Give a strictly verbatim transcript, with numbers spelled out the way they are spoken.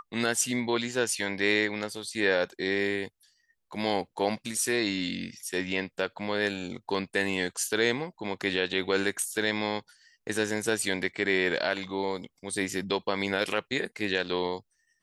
una simbolización de una sociedad eh, como cómplice y sedienta como del contenido extremo, como que ya llegó al extremo esa sensación de querer algo, como se dice, dopamina rápida, que ya lo,